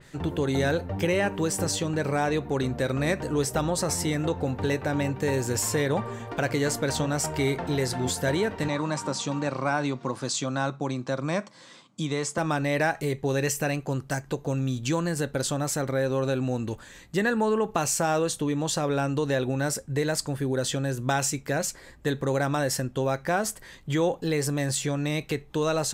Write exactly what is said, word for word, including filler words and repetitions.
Tutorial, crea tu estación de radio por internet. Lo estamos haciendo completamente desde cero para aquellas personas que les gustaría tener una estación de radio profesional por internet y de esta manera eh, poder estar en contacto con millones de personas alrededor del mundo. Ya en el módulo pasado estuvimos hablando de algunas de las configuraciones básicas del programa de Centova Cast. Yo les mencioné que todas las